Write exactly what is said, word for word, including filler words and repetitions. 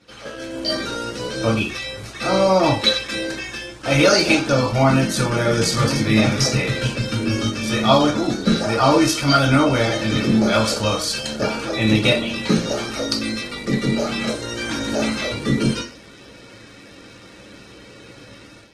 Buggy. Oh, I really hate the hornets or whatever they're supposed to be in the stage. They always, ooh, they always come out of nowhere and they, ooh, that was close, and they get me.